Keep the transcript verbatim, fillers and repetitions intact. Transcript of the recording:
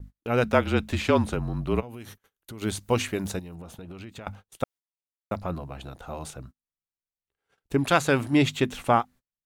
ale także tysiące mundurowych, którzy z poświęceniem własnego życia starają się zapanować nad chaosem. Tymczasem w mieście trwa